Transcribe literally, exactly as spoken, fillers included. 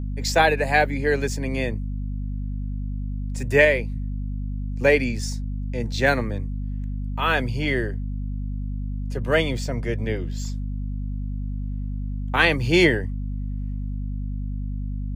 Excited to have you here listening in. Today, ladies and gentlemen, I'm here to bring you some good news. I am here